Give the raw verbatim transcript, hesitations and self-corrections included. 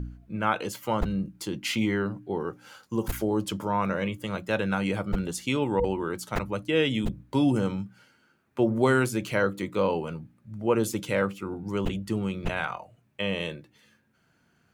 not as fun to cheer or look forward to Braun or anything like that. And now you have him in this heel role where it's kind of like, yeah, you boo him, but where does the character go? And what is the character really doing now? And